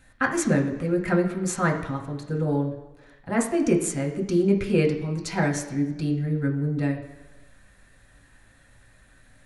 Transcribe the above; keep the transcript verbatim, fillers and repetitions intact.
At this moment they were coming from a side path onto the lawn, and as they did so, the Dean appeared upon the terrace through the deanery room window.